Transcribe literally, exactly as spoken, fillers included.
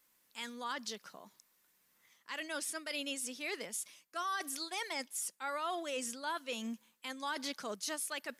and logical. I don't know, somebody needs to hear this. God's limits are always loving and logical, just like a